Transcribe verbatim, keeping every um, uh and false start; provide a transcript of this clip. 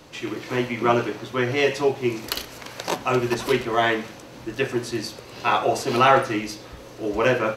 which may be relevant, because we're here talking over this week around the differences uh, or similarities or whatever